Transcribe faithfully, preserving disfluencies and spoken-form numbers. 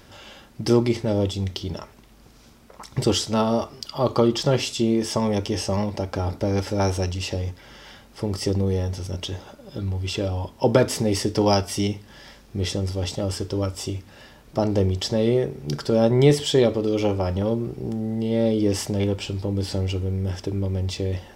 drugich narodzin kina. Cóż, no, okoliczności są jakie są, taka peryfraza dzisiaj funkcjonuje, to znaczy mówi się o obecnej sytuacji, myśląc właśnie o sytuacji pandemicznej, która nie sprzyja podróżowaniu. Nie jest najlepszym pomysłem, żebym w tym momencie